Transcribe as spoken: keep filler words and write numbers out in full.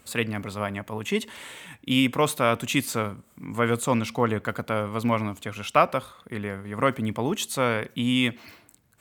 среднее образование получить, и просто отучиться в авиационной школе, как это возможно в тех же Штатах или в Европе, не получится, и